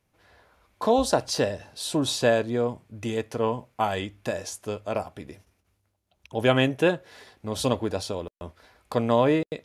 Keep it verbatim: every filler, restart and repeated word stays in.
Cosa c'è sul serio dietro ai test rapidi? Ovviamente non sono qui da solo. Con noi